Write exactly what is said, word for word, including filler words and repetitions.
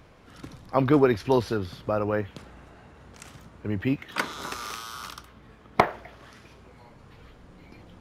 I'm good with explosives, by the way. Let me peek.